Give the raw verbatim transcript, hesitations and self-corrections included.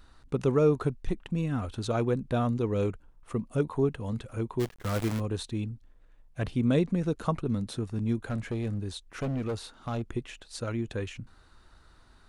but the rogue had picked me out as I went down the road from Oakwood on to Oakwood, driving Modestine, and he made me the compliments of the new country in this tremulous, high-pitched salutation.